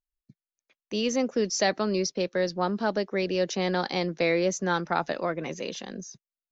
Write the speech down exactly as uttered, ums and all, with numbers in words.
These include several newspapers, one public radio channel, and various non-profit organizations.